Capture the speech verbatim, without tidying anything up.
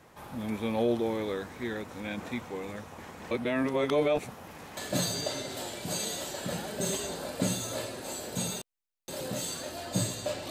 There's an old oiler here. It's an antique oiler. But better do I go, Bill?